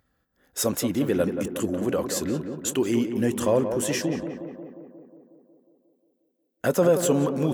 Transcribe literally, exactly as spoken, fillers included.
Samtidig vil den ytre hovedakselen stå i nøytral posisjon. Etter hvert som